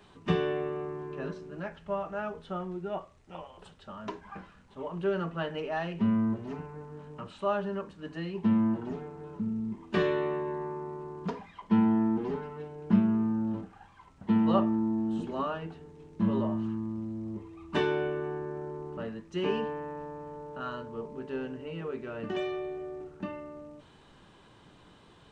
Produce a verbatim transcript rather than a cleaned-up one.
Okay, this is the next part now. What time have we got? Oh, lots of time. So what I'm doing, I'm playing the A, I'm sliding up to the D, pull up, slide, pull off. Play the D, and what we're doing here, we're going